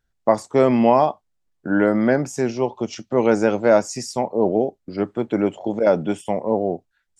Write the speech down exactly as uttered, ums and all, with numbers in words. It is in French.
Parce que moi, le même séjour que tu peux réserver à six cents euros, je peux te le trouver à deux cents euros.